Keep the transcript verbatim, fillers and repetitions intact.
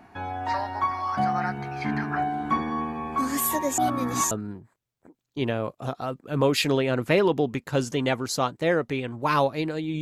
Um, you know, uh, emotionally unavailable because they never sought therapy. And wow, you know, you